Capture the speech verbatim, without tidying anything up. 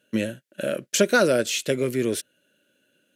przekazać tego wirusa.